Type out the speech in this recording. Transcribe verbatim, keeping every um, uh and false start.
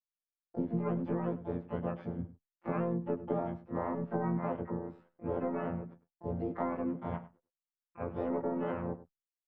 If you enjoyed this production, find the best long-form articles made around in the Atom app. Available now.